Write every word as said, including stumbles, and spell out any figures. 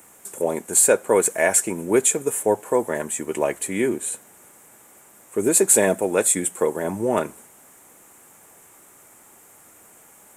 point, the Set Pro is asking which of the four programs you would like to use. For this example, let's use program one.